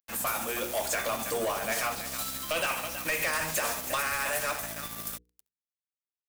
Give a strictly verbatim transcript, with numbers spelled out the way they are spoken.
ฝ่ามือออกจากลำตัวนะครับระดับในการจับมานะครับ